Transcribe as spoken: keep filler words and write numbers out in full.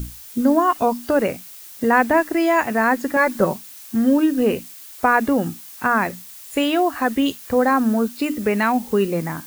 ᱱᱚᱣᱟ ᱚᱠᱛᱚ ᱨᱮ ᱞᱟᱫᱟᱠᱷ ᱨᱮᱭᱟᱜ ᱨᱟᱡᱽᱜᱟᱲ ᱫᱚ ᱢᱩᱞᱵᱷᱮ, ᱯᱟᱫᱩᱢ ᱟᱨ ᱥᱮᱭᱚ ᱦᱟᱹᱵᱤᱡ ᱛᱷᱚᱲᱟ ᱢᱚᱥᱡᱤᱫ ᱵᱮᱱᱟᱣ ᱦᱩᱭ ᱞᱮᱱᱟ ᱾